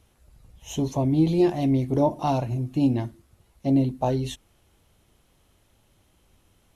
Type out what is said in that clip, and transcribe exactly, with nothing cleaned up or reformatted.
Su familia emigró a Argentina, en el país